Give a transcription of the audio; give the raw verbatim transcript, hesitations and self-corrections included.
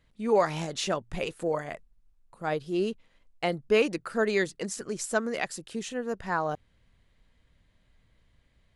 "Your head shall pay for it," cried he, and bade the courtiers instantly summon the executioner to the palace.